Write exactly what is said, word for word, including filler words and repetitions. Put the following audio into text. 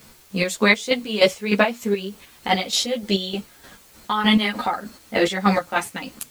Your square should be a three by three, and it should be on a note card. That was your homework last night.